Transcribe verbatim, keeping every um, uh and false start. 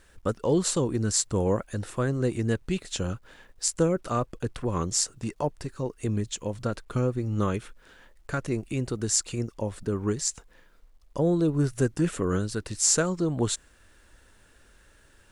but also in a store and finally in a picture, stirred up at once the optical image of that curving knife cutting into the skin of the wrist, only with the difference that it seldom was